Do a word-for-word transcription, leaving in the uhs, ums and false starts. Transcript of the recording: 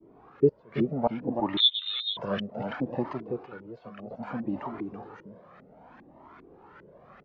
Bis zur Gegenwart drei Architekten der Klavier-Sonaten von Beethoven.